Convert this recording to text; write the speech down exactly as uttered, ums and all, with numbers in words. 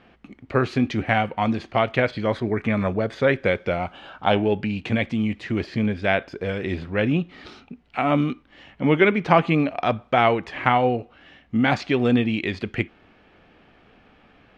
person to have on this podcast. He's also working on a website that uh, I will be connecting you to as soon as that uh, is ready. Um, and we're going to be talking about how masculinity is depicted